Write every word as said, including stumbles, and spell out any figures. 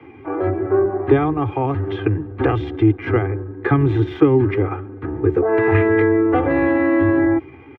Down a hot and dusty track comes a soldier with a pack.